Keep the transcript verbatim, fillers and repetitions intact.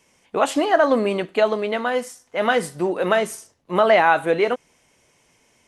Eu acho que nem era alumínio, porque alumínio é mais, é mais du, é mais maleável. Ali era